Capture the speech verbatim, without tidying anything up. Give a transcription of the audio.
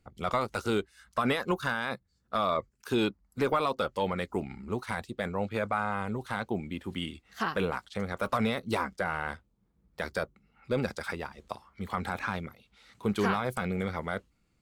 แล้วก็แต่คือตอนนี้ลูกค้าเอ่อคือเรียกว่าเราเติบโตมาในกลุ่มลูกค้าที่เป็นโรงพยาบาลลูกค้ากลุ่ม บี ทู บี เป็นหลักใช่ไหมครับแต่ตอนนี้อยากจะอยากจะเริ่มอยากจะขยายต่อมีความท้าทายใหม่คุณจูนเล่าให้ฟังนึงได้ไหมครับว่า